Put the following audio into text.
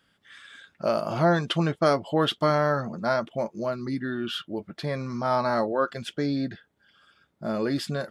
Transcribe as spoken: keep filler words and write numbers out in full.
Uh, one hundred twenty-five horsepower with nine point one meters with a ten mile an hour working speed. Uh, leasing it